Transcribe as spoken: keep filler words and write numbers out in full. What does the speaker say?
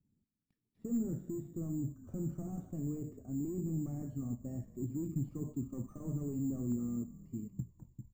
Similar system, contrasting with and leaving margin or best, is reconstructed for Proto-Indo-European.